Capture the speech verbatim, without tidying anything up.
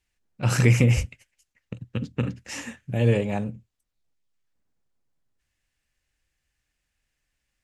โอเคได้เลยงั้น